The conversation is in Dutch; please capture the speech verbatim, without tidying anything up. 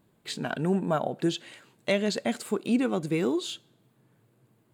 nou, noem het maar op. Dus er is echt voor ieder wat wils.